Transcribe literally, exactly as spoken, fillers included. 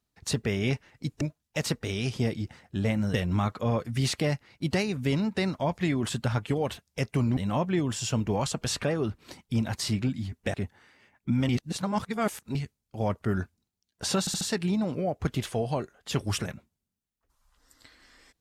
tilbage i den er tilbage her i landet Danmark, og vi skal i dag vende den oplevelse, der har gjort, at du nu en oplevelse, som du også har beskrevet i en artikel i Berge. Men det er nok ikke Rotbøl. Så sæt lige nogle ord på dit forhold til Rusland.